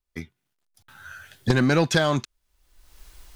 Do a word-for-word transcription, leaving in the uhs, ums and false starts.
In a Middletown